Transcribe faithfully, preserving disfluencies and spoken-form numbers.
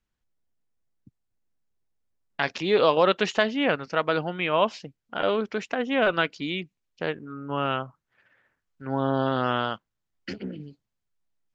Aqui, agora eu tô estagiando, eu trabalho home office, aí eu tô estagiando aqui, tá, numa, numa,